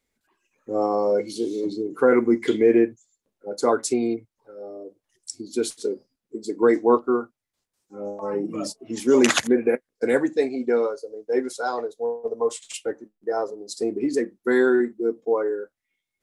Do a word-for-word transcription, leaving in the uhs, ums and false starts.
Uh, he's, he's incredibly committed uh, to our team. Uh, he's just a he's a great worker. Uh, he's, he's really committed to and everything he does. I mean, Davis Allen is one of the most respected guys on this team, but he's a very good player.